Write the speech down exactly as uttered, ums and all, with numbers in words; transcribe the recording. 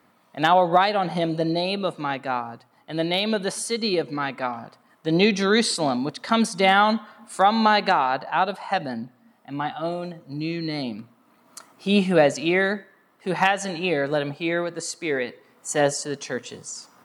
And I will write on him the name of my God, and the name of the city of my God, the New Jerusalem, which comes down from my God out of heaven, and my own new name. He who has ear, who has an ear, let him hear what the Spirit says to the churches.